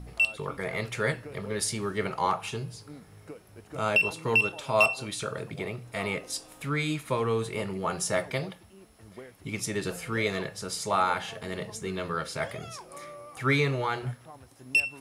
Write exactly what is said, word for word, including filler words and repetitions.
So we're going to enter it, and we're going to see we're given options. Uh, we'll scroll to the top, so we start right at the beginning, and it's three photos in one second. You can see there's a three, and then it's a slash, and then it's the number of seconds. Three in one,